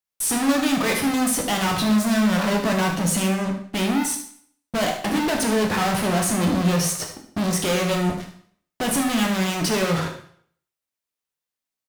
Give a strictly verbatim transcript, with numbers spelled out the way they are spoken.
Similarly, gratefulness and optimism or hope are not the same things, but I think that's a really powerful lesson that you just, you just gave, and that's something I'm learning too.